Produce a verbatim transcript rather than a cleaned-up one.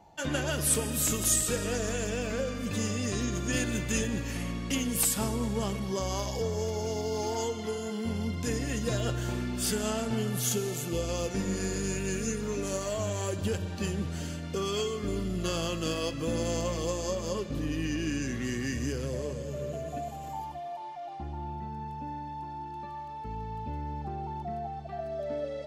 Bana sonsuz sevgi verdin, insanlarla olun diye. Senin sözlerinle gittim ölümden ebediye.